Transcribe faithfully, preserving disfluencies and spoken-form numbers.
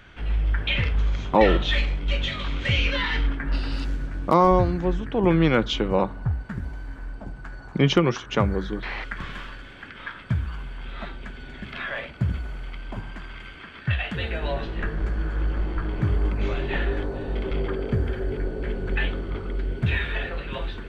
Oh. Am văzut o lumină ceva. Nici eu nu știu ce am văzut.